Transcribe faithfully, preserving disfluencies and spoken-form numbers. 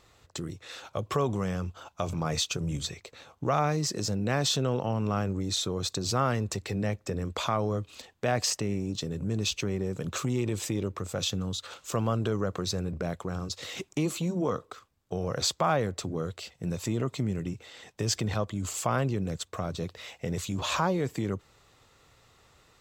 a program of Maestro Music. Rise is a national online resource designed to connect and empower backstage and administrative and creative theater professionals from underrepresented backgrounds. If you work or aspire to work in the theater community, this can help you find your next project. And if you hire theater